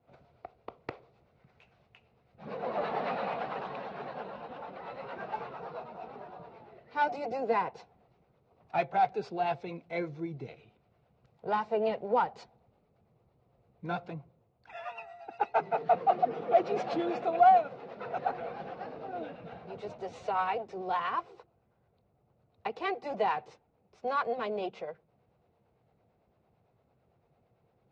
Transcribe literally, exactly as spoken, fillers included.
How do you do that? I practice laughing every day. Laughing at what? Nothing. I just choose to laugh. You just decide to laugh? I can't do that. It's not in my nature.